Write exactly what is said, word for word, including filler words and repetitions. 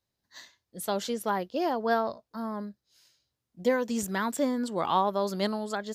And so she's like, "Yeah, well, um, there are these mountains where all those minerals are just